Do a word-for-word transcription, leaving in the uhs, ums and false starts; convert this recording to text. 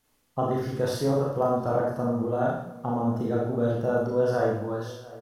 Edificació de planta rectangular amb antiga coberta a dues aigües.